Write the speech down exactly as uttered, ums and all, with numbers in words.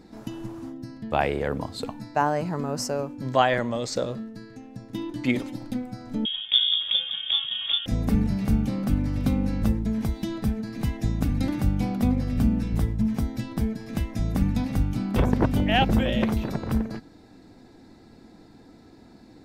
Valle Hermoso. Valle Hermoso. Valle Hermoso. Beautiful. Epic.